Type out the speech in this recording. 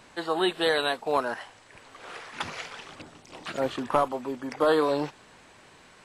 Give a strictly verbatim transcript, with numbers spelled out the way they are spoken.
There's a leak there in that corner. I should probably be bailing.